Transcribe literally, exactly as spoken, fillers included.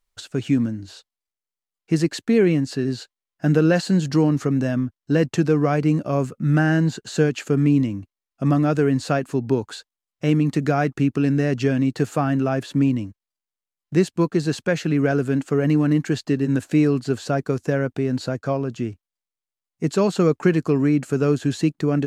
for humans. His experiences and the lessons drawn from them led to the writing of Man's Search for Meaning, among other insightful books, aiming to guide people in their journey to find life's meaning. This book is especially relevant for anyone interested in the fields of psychotherapy and psychology. It's also a critical read for those who seek to understand